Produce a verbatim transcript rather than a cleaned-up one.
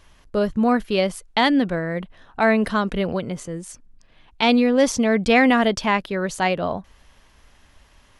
Both Morpheus and the bird are incompetent witnesses, and your listener dare not attack your recital.